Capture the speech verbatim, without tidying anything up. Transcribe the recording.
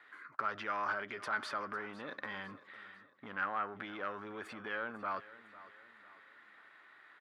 I'm glad you all had a good time celebrating it, and you know, I will be I will be with you there in about